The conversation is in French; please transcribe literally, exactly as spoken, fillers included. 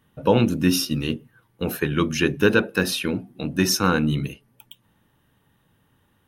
La bande dessinée ont fait l'objet d'adaptations en dessin animé.